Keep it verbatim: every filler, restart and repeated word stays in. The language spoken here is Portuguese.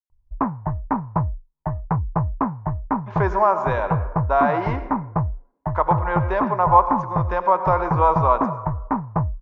Fez um a zero. Daí, acabou o primeiro tempo, na volta do segundo tempo atualizou as odds.